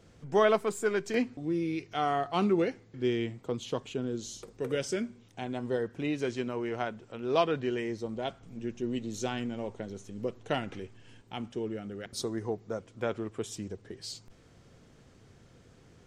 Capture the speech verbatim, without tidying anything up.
Broiler facility, we are underway. The construction is progressing, and I'm very pleased. As you know, we've had a lot of delays on that due to redesign and all kinds of things. But currently, I'm totally underway. So we hope that that will proceed apace.